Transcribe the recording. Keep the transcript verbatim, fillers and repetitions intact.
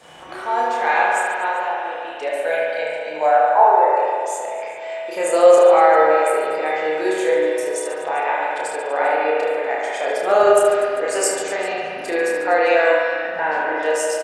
Contrast how that might be different if you are already sick, because those are ways that you can actually boost your immune system by having just a variety of different exercise modes, resistance training, doing some cardio, um, and just